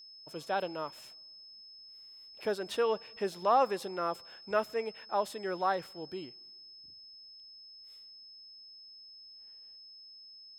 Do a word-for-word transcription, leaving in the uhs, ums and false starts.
Is that enough? Because until his love is enough, nothing else in your life will be.